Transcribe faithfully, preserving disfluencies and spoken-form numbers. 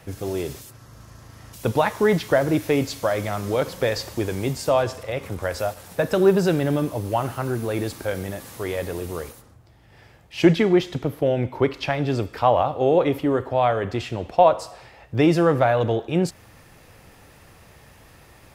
the lid. The Black Ridge Gravity Feed spray gun works best with a mid-sized air compressor that delivers a minimum of one hundred litres per minute free air delivery. Should you wish to perform quick changes of colour, or if you require additional pots, these are available in